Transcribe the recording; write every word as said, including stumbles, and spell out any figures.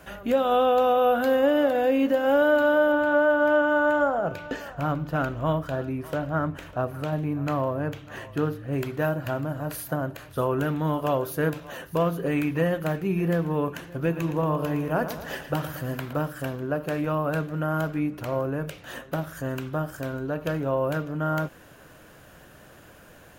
یا حیدر. هم تنها خلیفه هم اولین نائب، جز حیدر همه هستن ظالم و غاصب. باز عید قدیره و بگو با غیرت، بخن بخن لک یا ابن ابی طالب، بخن بخن لک یا ابن